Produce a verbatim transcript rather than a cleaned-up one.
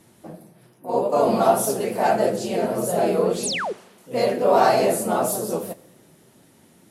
O pão nosso de cada dia nos dai hoje, perdoai as nossas ofensas,